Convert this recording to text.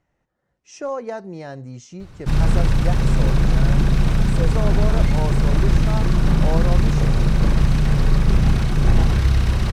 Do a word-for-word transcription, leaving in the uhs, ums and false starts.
شاید میاندیشید که پس از ده سال جنگ سزاوار آسایش و آرامش